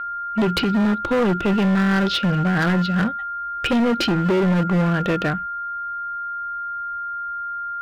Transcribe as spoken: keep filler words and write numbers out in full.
Jotic mapol pe gimaro cing baraja pien ni tic bedo madwong adada.